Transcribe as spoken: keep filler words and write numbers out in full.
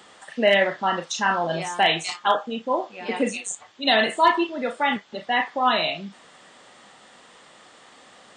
clear a kind of channel and yeah. a space yeah. to help people. Yeah. Because, you know, and it's like even with your friend, if they're crying,